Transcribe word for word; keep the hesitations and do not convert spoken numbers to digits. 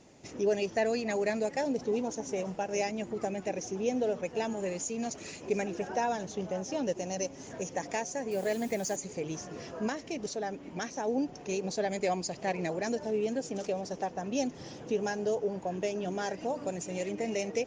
Y bueno, y estar hoy inaugurando acá, donde estuvimos hace un par de años justamente recibiendo los reclamos de vecinos que manifestaban su intención de tener estas casas, digo, realmente nos hace feliz. Más que más aún que no solamente vamos a estar inaugurando estas viviendas, sino que vamos a estar también firmando un convenio marco con el señor intendente